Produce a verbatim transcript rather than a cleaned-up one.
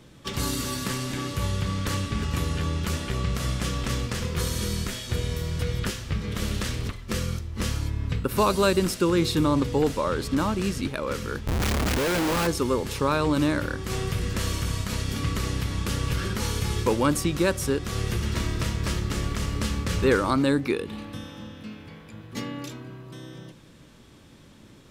The fog light installation on the bulb bar is not easy, however. Therein lies a little trial and error. But once he gets it, they're on their good.